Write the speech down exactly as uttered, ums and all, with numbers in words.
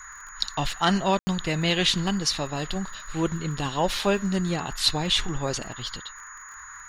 Auf Anordnung der Mährischen Landesverwaltung wurden im darauffolgenden Jahr zwei Schulhäuser errichtet.